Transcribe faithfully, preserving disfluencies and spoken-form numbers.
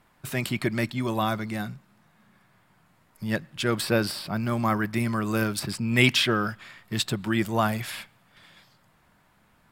to think he could make you alive again. And yet Job says, I know my Redeemer lives. His nature is to breathe life.